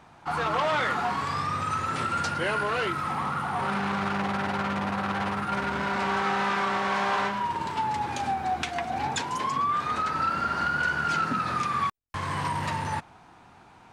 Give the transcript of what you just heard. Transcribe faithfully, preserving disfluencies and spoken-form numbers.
It's a horn. Damn right.